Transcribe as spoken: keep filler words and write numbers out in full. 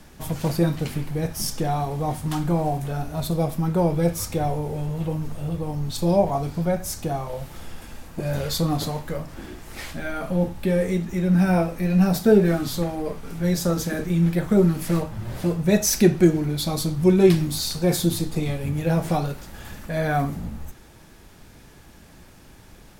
Varför patienter fick vätska och varför man gav det, alltså varför man gav vätska och, och hur, de, hur de svarade på vätska och eh, sådana saker. Eh, och eh, i, i, den här, i den här studien så visade sig att indikationen för, för vätskebolus, alltså volymsresuscitering i det här fallet, eh,